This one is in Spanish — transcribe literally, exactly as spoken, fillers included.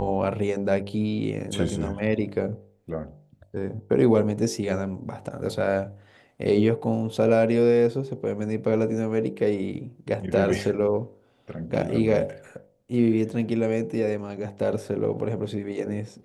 o arrienda aquí en Sí, sí, Latinoamérica. claro. Eh, pero igualmente sí ganan bastante. O sea, ellos con un salario de eso se pueden venir para Latinoamérica y Y vivir gastárselo ga- y, ga- tranquilamente. y vivir tranquilamente y además gastárselo, por ejemplo, si vienes